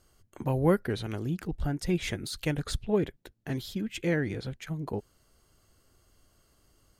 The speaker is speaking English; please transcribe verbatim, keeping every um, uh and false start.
But workers on illegal plantations get exploited and huge areas of jungle